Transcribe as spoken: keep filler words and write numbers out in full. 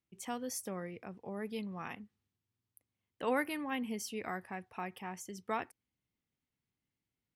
we tell the story of Oregon wine. The Oregon Wine History Archive podcast is brought